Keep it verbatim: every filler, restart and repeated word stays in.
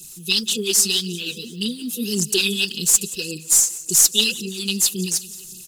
adventurous young lady known for his daring escapades, despite warnings from his